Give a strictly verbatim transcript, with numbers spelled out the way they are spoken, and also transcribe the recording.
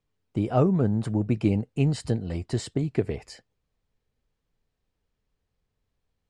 The omens will begin instantly to speak of it.